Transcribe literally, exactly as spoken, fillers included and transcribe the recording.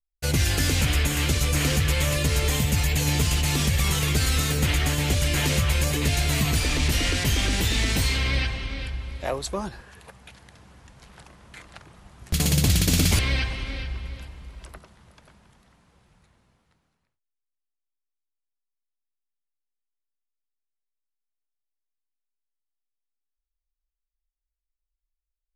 That was fun.